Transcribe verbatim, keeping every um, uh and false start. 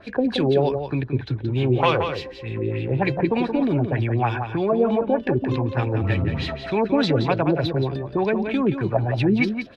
世界一を組み込むときに、はい、えー、やはり子供さんの中には、障害を持たれている子供さんがいたり、その当時はまだまだその障害教育が充実